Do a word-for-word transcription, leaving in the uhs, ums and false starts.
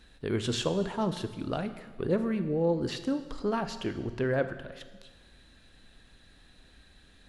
There is a solid house if you like, but every wall is still plastered with their advertisements.